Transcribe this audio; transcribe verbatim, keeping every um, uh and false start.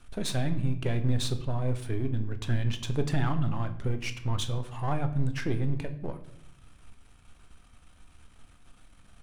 So saying, he gave me a supply of food and returned to the town, and I perched myself high up in the tree and kept watch.